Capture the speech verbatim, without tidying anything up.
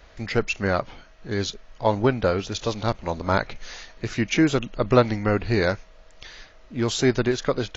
trips me up is on Windows, this doesn't happen on the Mac. If you choose a, a blending mode here, you'll see that it's got this